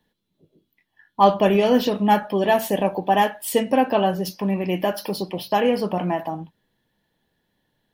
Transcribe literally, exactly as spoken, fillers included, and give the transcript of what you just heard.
El període ajornat podrà ser recuperat sempre que les disponibilitats pressupostàries ho permeten.